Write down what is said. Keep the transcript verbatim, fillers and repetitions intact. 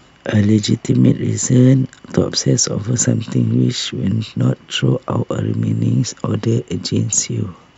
A legitimate reason to obsess over something which will not throw out a remaining order against you.